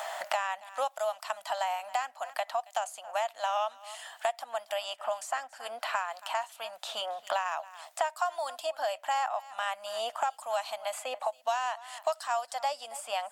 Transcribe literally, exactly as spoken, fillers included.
การรวบรวมคำแถลงด้านผลกระทบต่อสิ่งแวดล้อมรัฐมนตรีโครงสร้างพื้นฐานแคทเธอรีนคิงกล่าวจากข้อมูลที่เผยแพร่ออกมานี้ครอบครัวเฮนเนสซี่พบว่าพวกเขาจะได้ยินเสียง